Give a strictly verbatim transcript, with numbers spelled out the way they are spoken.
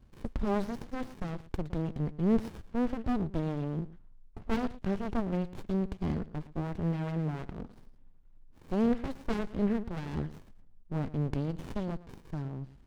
supposes herself to be an inscrutable being, quite out of the reach and ken of ordinary mortals. Seeing herself in her glass, where indeed she looked so,